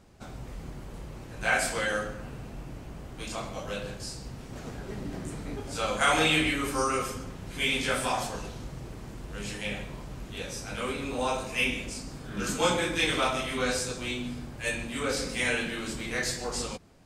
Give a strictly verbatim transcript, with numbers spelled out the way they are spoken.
And that's where we talk about rednecks. So how many of you have heard of comedian Jeff Foxworthy? Raise your hand. Yes, I know even a lot of the Canadians. There's one good thing about the U S that we, and U S and Canada do, is we export some